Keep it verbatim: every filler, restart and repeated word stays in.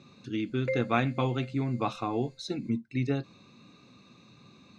Betriebe der Weinbauregion Wachau sind Mitglieder